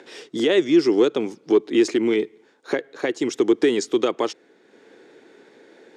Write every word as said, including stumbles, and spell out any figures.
Я вижу в этом, вот если мы х- хотим, чтобы теннис туда пошел,